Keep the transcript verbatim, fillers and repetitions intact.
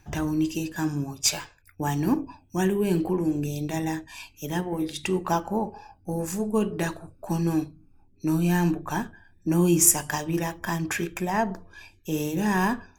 Tawuni ke Kamwokya. Wano waliwo enkulungo endala era bw'ogituukako ovuga odda ku kkono n'oyambuka n'oyisa Kabira Country Club era